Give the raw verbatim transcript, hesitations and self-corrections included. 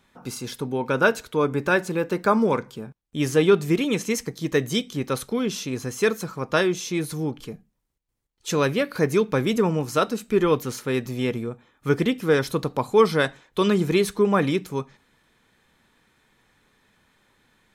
чтобы угадать, кто обитатель этой каморки. Из-за ее двери неслись какие-то дикие, тоскующие, за сердце хватающие звуки. Человек ходил, по-видимому, взад и вперед за своей дверью, выкрикивая что-то похожее то на еврейскую молитву,